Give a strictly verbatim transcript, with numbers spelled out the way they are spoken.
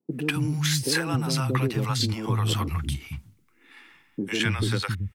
domů zcela na základě vlastního rozhodnutí. Žena se zach...